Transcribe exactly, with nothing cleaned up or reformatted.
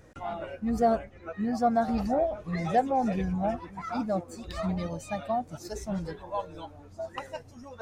Nous, a, nous en arrivons aux amendements identiques numéros cinquante et soixante-deux.